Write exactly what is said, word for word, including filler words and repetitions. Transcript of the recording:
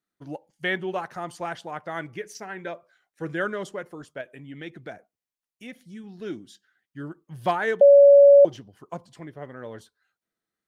FanDuel.com slash locked on. Get signed up for their no sweat first bet, and you make a bet. If you lose, you're viable eligible for up to twenty-five hundred dollars